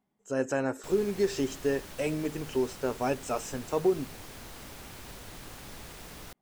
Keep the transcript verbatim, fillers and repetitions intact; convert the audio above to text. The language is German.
Seit seiner frühen Geschichte eng mit dem Kloster Waldsassen verbunden.